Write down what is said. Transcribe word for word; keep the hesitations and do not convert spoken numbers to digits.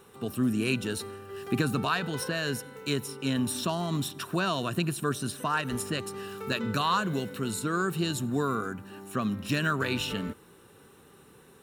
through the ages, because the Bible says it's in Psalms twelve, I think it's verses five and six, that God will preserve his word from generation